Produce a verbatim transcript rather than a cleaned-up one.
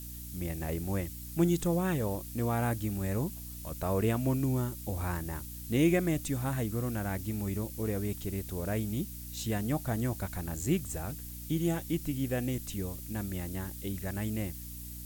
mĩena ĩmwe. Mũnyito wayo nĩ wa rangi mwerũ o ta ũrĩa mũnua ũhana. Nĩ igemetio haha igũrũ na rangi mũirũ ũrĩa wĩkĩrĩtwo raini cia nyoka nyoka kana zigzag iria itigithanĩtio na mĩanya ĩiganaine.